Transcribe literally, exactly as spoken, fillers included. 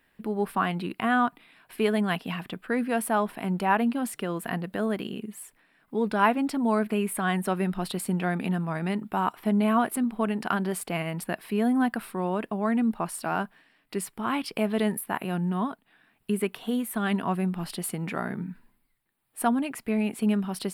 People will find you out, feeling like you have to prove yourself and doubting your skills and abilities. We'll dive into more of these signs of imposter syndrome in a moment, but for now it's important to understand that feeling like a fraud or an imposter, despite evidence that you're not, is a key sign of imposter syndrome. Someone experiencing imposter